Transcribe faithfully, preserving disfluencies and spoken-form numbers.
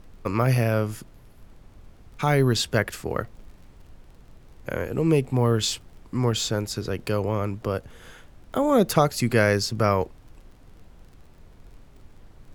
um, I have high respect for. Uh, it'll make more more sense as I go on, but I want to talk to you guys about